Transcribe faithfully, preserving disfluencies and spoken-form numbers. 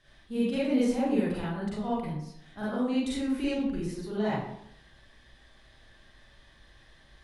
He had given his heavier cannon to Hawkins, and only two field pieces were left.